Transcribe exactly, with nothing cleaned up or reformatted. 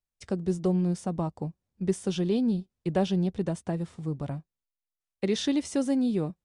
как бездомную собаку, без сожалений и даже не предоставив выбора. Решили все за нее,